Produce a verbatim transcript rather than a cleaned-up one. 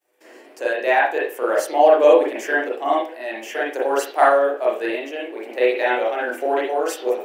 To adapt it for a smaller boat, we can trim the pump and shrink the horsepower of the engine. We can take it down to one hundred forty horse with